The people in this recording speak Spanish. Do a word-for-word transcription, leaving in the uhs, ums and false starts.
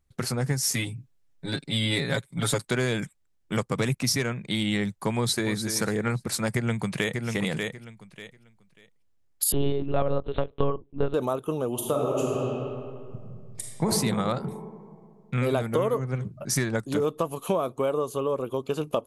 Personajes sí. L- Y ac- los actores, el- los papeles que hicieron y el cómo se desarrollaron los personajes lo encontré genial. Sí, la verdad, ese actor desde Malcolm me gusta mucho. ¿Cómo se llamaba? No, El no, no actor, recuerdo. el- Sí, el actor. yo tampoco me acuerdo, solo recuerdo que es el papá.